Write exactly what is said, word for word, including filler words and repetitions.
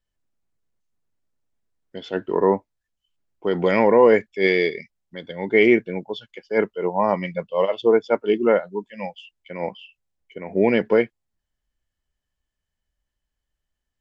Exacto, bro. Pues bueno, bro, este, me tengo que ir, tengo cosas que hacer, pero ah, me encantó hablar sobre esa película, algo que nos, que nos, que nos une, pues.